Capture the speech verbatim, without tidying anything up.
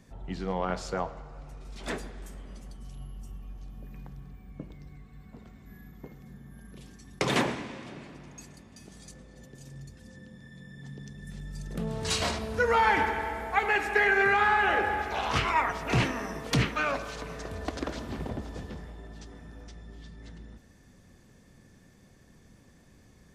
He's in the last cell. The right! I meant stay to the right!